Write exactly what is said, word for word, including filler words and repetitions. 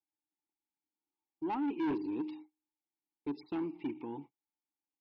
Why is it that some people